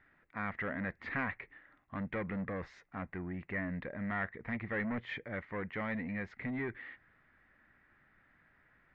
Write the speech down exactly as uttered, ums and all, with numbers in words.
after an attack on Dublin Bus at the weekend. Uh, Mark, thank you very much uh, for joining us. Can you